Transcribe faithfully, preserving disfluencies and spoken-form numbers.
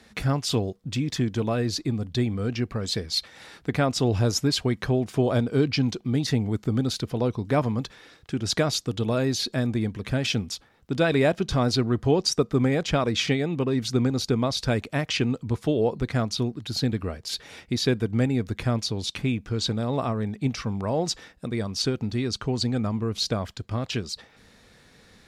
Council due to delays in the demerger process. The Council has this week called for an urgent meeting with the Minister for Local Government to discuss the delays and the implications. The Daily Advertiser reports that the Mayor, Charlie Sheehan, believes the Minister must take action before the Council disintegrates. He said that many of the Council's key personnel are in interim roles and the uncertainty is causing a number of staff departures.